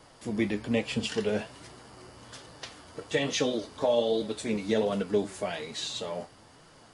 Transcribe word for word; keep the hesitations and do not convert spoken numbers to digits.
will be the connections for the potential call between the yellow and the blue phase. So